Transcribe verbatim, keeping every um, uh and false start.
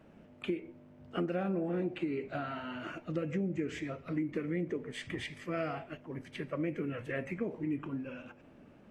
che andranno anche a, ad aggiungersi all'intervento che, che si fa con l'efficientamento energetico, quindi con il,